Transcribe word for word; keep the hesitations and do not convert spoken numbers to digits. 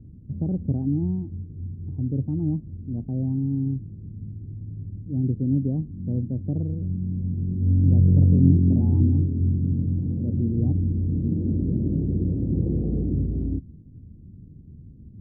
Ntar geraknya hampir sama ya, nggak kayak yang yang di sini dia jalur tester nggak seperti ini gerakannya, bisa dilihat.